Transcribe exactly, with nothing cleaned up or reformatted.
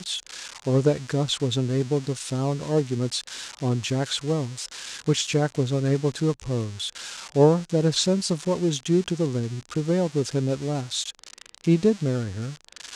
or that Gus was unable to found arguments on Jack's wealth, which Jack was unable to oppose, or that a sense of what was due to the lady prevailed with him at last. He did marry her,